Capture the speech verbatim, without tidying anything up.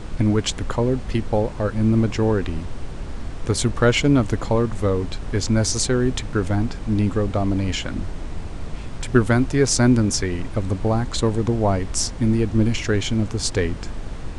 in which the colored people are in the majority. The suppression of the colored vote is necessary to prevent Negro domination. To prevent the ascendancy of the blacks over the whites in the administration of the state,